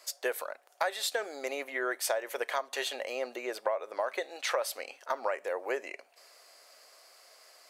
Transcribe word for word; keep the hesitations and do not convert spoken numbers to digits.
It's different. I just know many of you are excited for the competition A M D has brought to the market, and trust me, I'm right there with you.